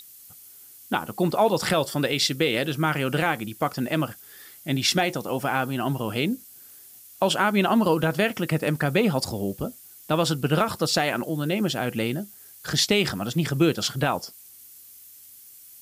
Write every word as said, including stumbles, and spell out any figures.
Nou, er komt al dat geld van de E C B. Hè? Dus Mario Draghi die pakt een emmer en die smijt dat over A B N AMRO heen. Als A B N AMRO daadwerkelijk het M K B had geholpen, dan was het bedrag dat zij aan ondernemers uitlenen gestegen. Maar dat is niet gebeurd, dat is gedaald.